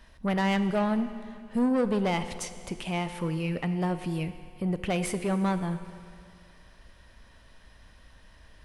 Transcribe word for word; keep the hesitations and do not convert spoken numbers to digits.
When I am gone, who will be left to care for you and love you in the place of your mother?